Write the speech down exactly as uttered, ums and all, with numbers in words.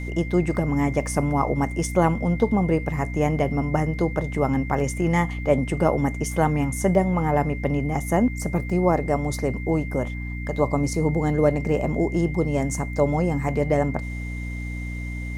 Itu juga mengajak semua umat Islam untuk memberi perhatian dan membantu perjuangan Palestina dan juga umat Islam yang sedang mengalami penindasan seperti warga Muslim Uighur. Ketua Komisi Hubungan Luar Negeri M U I Bunian Saptomo yang hadir dalam